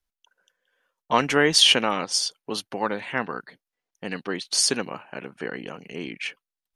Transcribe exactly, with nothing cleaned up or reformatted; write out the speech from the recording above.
Andreas Schnaas was born in Hamburg, and embraced cinema at a very young age.